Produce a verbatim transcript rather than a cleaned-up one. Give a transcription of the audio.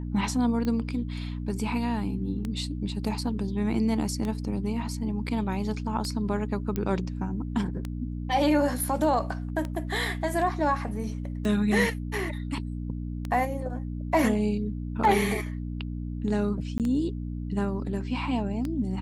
انا حاسه انا برضو ممكن، بس دي حاجه يعني مش مش هتحصل، بس بما ان الاسئله افتراضيه حاسه اني ممكن ابقى عايزه اطلع اصلا بره كوكب الارض، فاهمه؟ ايوه فضاء. عايزه اروح لوحدي. ده بجد. ايوه. طيب هقولك، لو في لو لو في حيوان من